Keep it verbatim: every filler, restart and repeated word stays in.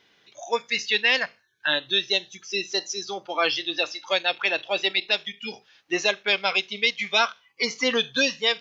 professionnels. Un deuxième succès cette saison pour H G deux R Citroën après la troisième étape du Tour des Alpes-Maritimes et du Var. Et c'est le deuxième